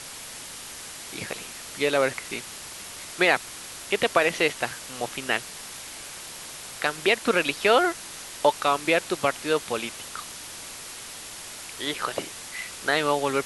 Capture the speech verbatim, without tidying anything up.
Híjole, yo la verdad es que sí. Mira, ¿qué te parece esta como final? ¿Cambiar tu religión o cambiar tu partido político? Híjole, nadie me va a volver